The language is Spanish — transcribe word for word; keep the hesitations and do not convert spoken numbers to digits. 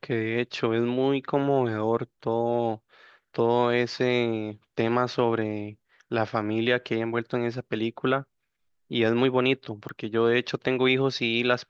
que de hecho es muy conmovedor todo, todo ese tema sobre la familia que hay envuelto en esa película y es muy bonito porque yo de hecho tengo hijos y las